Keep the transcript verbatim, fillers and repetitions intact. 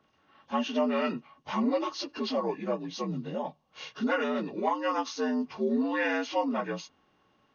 당시 저는 방문학습교사로 일하고 있었는데요. 그날은 오 학년 학생 동우의 수업 날이었습니다.